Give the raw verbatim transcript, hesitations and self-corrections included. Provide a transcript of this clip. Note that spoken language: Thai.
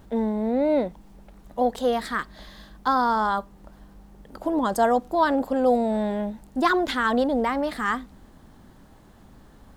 อืมโอเคค่ะเอ่อคุณหมอจะรบกวนคุณลุงย่ำเท้านิดนึงได้ไหมคะ